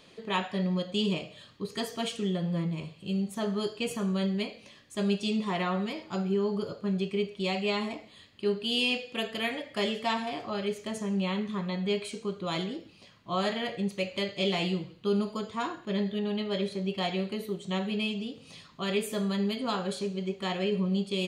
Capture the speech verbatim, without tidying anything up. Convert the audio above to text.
प्राप्त अनुमति है उसका स्पष्ट उल्लंघन है। इन सब के संबंध में समीचीन धाराओं में अभियोग पंजीकृत किया गया है। क्योंकि ये प्रकरण कल का है और इसका संज्ञान थानाध्यक्ष कोतवाली और इंस्पेक्टर एलआईयू दोनों को था, परंतु इन्होंने वरिष्ठ अधिकारियों को सूचना भी नहीं दी और इस संबंध में जो आवश्यक विधिक कार्रवाई होनी चाहिए